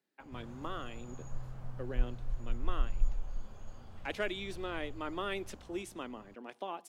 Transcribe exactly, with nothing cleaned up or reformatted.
my mind around my mind. I try to use my, my mind to police my mind, or my thoughts